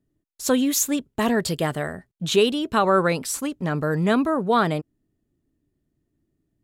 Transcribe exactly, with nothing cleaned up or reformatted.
so you sleep better together. J D Power ranks Sleep Number number one in